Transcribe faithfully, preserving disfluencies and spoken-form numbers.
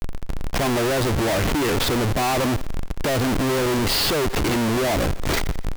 from the reservoir here, so the bottom doesn't really soak in water.